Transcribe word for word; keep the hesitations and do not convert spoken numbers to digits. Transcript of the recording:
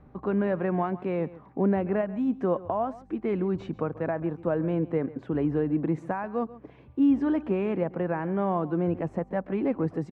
Con noi avremo anche un gradito ospite, lui ci porterà virtualmente sulle isole di Brissago, isole che riapriranno domenica sette aprile, questo